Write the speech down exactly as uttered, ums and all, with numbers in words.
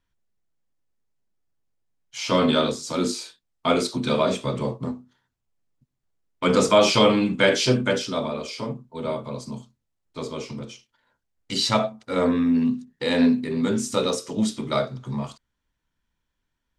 Schon, ja, das ist alles, alles gut erreichbar dort, ne? Und das war schon Bachelor, Bachelor war das schon? Oder war das noch? Das war schon Bachelor. Ich habe ähm, in, in Münster das berufsbegleitend gemacht.